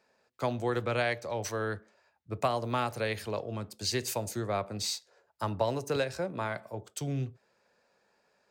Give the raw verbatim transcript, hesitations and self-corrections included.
kan worden bereikt over bepaalde maatregelen om het bezit van vuurwapens aan banden te leggen. Maar ook toen